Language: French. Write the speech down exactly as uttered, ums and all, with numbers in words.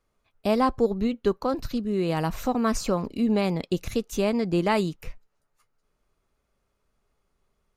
Elle a pour but de contribuer à la formation humaine et chrétienne des laïcs.